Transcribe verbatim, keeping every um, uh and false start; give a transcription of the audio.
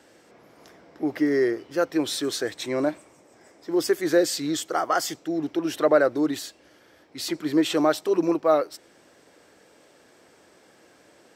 Porque já tem o seu certinho, né? Se você fizesse isso, travasse tudo, todos os trabalhadores, e simplesmente chamasse todo mundo para